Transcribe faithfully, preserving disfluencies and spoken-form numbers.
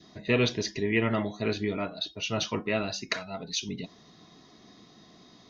oficiales describieron a mujeres violadas, personas golpeadas y cadáveres humillados.